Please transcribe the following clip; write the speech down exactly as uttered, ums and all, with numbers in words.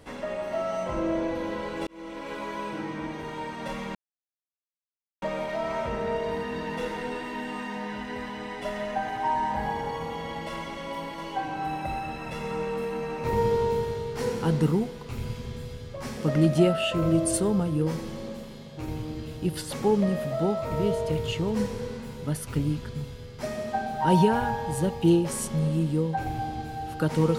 А друг, поглядевший в лицо мое и, вспомнив Бог весть о чем, воскликнул: а я за песни ее, в которых